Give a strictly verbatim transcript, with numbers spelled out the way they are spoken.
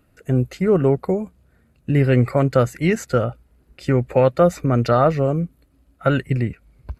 En tiu loko li renkontas Ester, kiu portas manĝaĵon al ili.